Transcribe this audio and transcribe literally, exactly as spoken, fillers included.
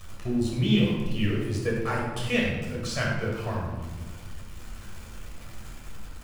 pulls me on here is that I can't accept that harmony.